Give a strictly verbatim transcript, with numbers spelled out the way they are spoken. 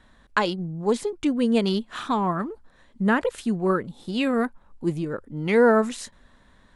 I wasn't doing any harm. Not if you weren't here with your nerves.